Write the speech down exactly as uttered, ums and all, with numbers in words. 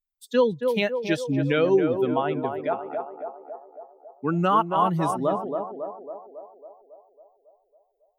still, still can't still, just know, know the mind of God. We're not, We're not on his level. level.